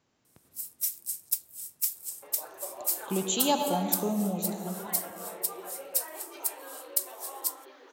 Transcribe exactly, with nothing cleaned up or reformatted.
включи японскую музыку